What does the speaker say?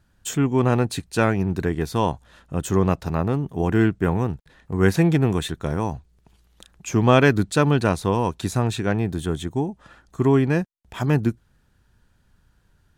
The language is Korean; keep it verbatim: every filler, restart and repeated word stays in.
출근하는 직장인들에게서 주로 나타나는 월요일병은 왜 생기는 것일까요? 주말에 늦잠을 자서 기상시간이 늦어지고 그로 인해 밤에 늦